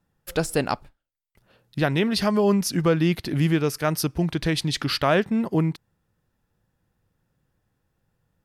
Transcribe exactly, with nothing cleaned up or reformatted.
das denn ab? Ja, nämlich haben wir uns überlegt, wie wir das Ganze punktetechnisch gestalten und